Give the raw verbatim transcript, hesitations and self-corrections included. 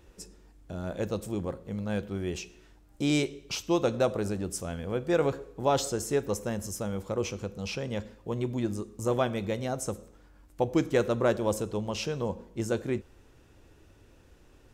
этот выбор, именно эту вещь. И что тогда произойдет с вами? Во-первых, ваш сосед останется с вами в хороших отношениях, он не будет за вами гоняться в попытке отобрать у вас эту машину и закрыть.